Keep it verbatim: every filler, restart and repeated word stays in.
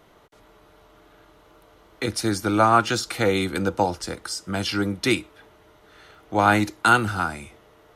It is the largest cave in the Baltics, measuring deep, wide and high.